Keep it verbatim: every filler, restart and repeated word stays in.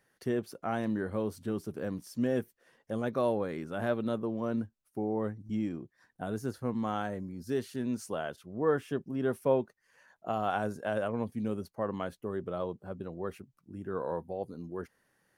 Tips. I am your host, Joseph M. Smith, and like always, I have another one for you. Now, this is from my musician slash worship leader folk. Uh, as, as I don't know if you know this part of my story, but I have been a worship leader or involved in worship